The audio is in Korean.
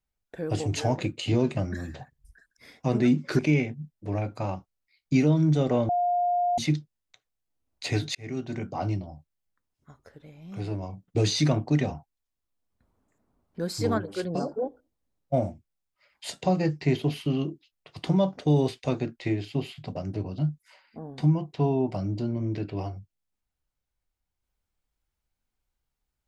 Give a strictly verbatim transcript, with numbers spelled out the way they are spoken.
나 지금 별거. 정확히 기억이 안 난다. 아, 근데 이- 그게 뭐랄까, 이런저런 식 재, 재료들을 많이 넣어. 아, 그래. 그래서 막 몇 시간 끓여. 몇 뭐, 시간을 스파, 끓인다고? 어, 스파게티 소스, 토마토 스파게티 소스도 만들거든? 어. 토마토 만드는데도 한